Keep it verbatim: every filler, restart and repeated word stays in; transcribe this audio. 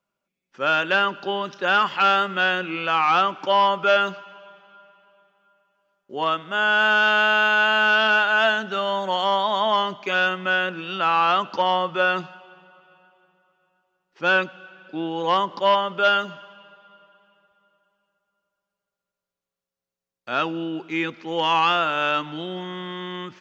فلا اقتحم العقبة وما أدراك ما العقبة فك رقبة أو إطعام